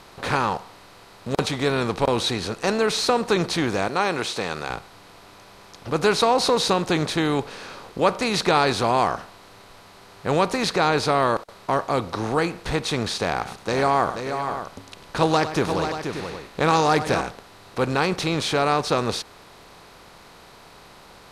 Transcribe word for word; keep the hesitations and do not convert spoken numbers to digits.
count once you get into the postseason. And there's something to that, and I understand that. But there's also something to what these guys are. And what these guys are are a great pitching staff. They are. They are. Collectively. Collectively. And I like that. But nineteen shutouts on the